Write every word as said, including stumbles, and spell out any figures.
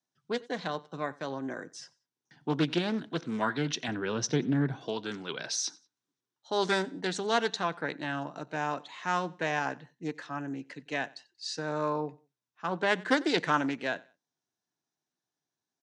with the help of our fellow nerds. We'll begin with mortgage and real estate nerd Holden Lewis. Holden, there's a lot of talk right now about how bad the economy could get. So, how bad could the economy get?